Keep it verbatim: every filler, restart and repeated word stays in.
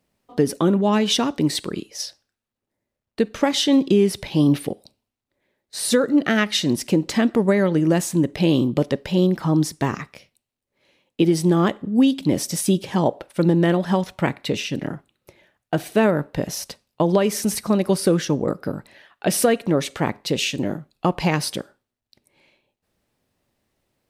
as unwise shopping sprees. Depression is painful. Certain actions can temporarily lessen the pain, but the pain comes back. It is not weakness to seek help from a mental health practitioner, a therapist, a licensed clinical social worker, a psych nurse practitioner, a pastor.